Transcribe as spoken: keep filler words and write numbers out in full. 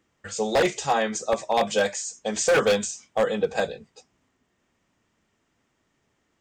The lifetimes of objects and servants are independent.